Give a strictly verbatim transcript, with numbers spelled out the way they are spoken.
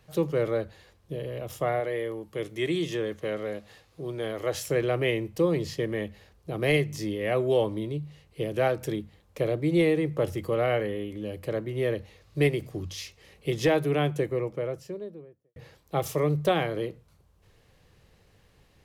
per, eh, a fare, per dirigere per un rastrellamento insieme a mezzi e a uomini e ad altri carabinieri, in particolare il carabiniere Menicucci. E già durante quell'operazione dovete affrontare